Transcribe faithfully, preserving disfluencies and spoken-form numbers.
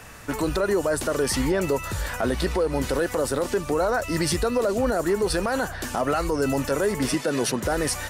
Al contrario, va a estar recibiendo al equipo de Monterrey para cerrar temporada y visitando Laguna, abriendo semana. Hablando de Monterrey, visitan los Sultanes